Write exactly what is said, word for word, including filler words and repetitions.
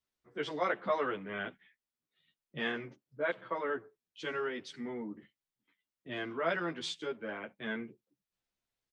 There's a lot of color in that, and that color generates mood. And Ryder understood that, and